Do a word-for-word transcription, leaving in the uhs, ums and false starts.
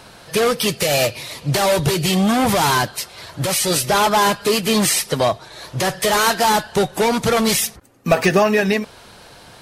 Телките да обединуваат, да создаваат единство, да трагаат по компромис. Македонија нема